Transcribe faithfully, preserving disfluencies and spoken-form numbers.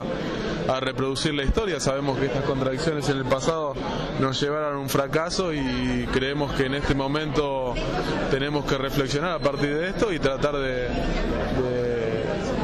a reproducir la historia. Sabemos que estas contradicciones en el pasado nos llevaron a un fracaso y creemos que en este momento tenemos que reflexionar a partir de esto y tratar de, de